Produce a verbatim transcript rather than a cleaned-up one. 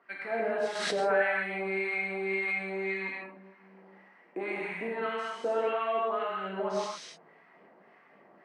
اهدنا الصراط المستقيم